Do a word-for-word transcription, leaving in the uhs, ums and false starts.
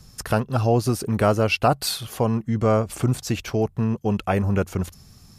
des Krankenhauses in Gaza-Stadt von über fünfzig Toten und hundertfünfzig